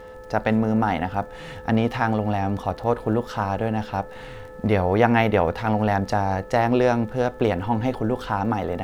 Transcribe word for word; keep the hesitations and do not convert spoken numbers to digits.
จะเป็นมือใหม่นะครับอันนี้ทางโรงแรมขอโทษคุณลูกค้าด้วยนะครับเดี๋ยวยังไงเดี๋ยวทางโรงแรมจะแจ้งเรื่องเพื่อเปลี่ยนห้องให้คุณลูกค้าใหม่เลยนะ